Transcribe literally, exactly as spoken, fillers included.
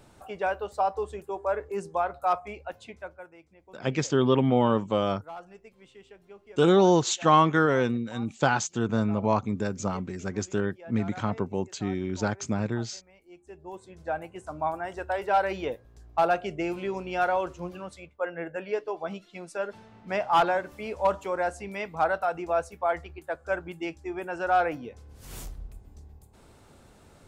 की जाए तो सातों सीटों पर इस बार काफी अच्छी टक्कर देखने को I guess they're a little more of uh, राजनीतिक विशेषज्ञों की they're a little stronger and and faster than the Walking Dead zombies. I guess they're maybe comparable to Zack Snyder's. एक से दो सीट जाने की संभावनाएं जताई जा रही है। हालांकि देवली, उनियारा और झुंझुनू सीट पर निर्दलीय, तो वहीं खींवसर में आलआरपी और चौरासी में भारत आदिवासी पार्टी की टक्कर भी देखते हुए नजर आ रही है।